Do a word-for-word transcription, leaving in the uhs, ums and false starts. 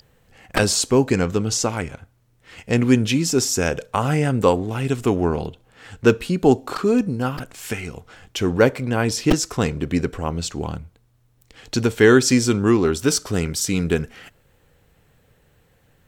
as spoken of the Messiah. And when Jesus said, "I am the light of the world," the people could not fail to recognize his claim to be the promised one. To the Pharisees and rulers, this claim seemed an